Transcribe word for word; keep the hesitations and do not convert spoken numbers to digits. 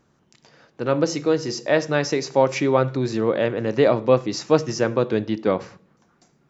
The number sequence is S nine six four three one two zero M and the date of birth is first December twenty twelve